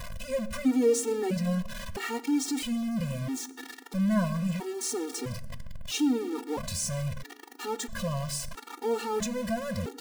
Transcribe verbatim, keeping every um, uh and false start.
He had previously made her the happiest of human beings, and now he had insulted. She knew not what to say, how to class, or how to regard it.